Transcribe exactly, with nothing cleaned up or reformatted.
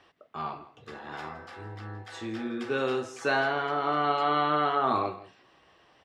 Um, loud into the sound.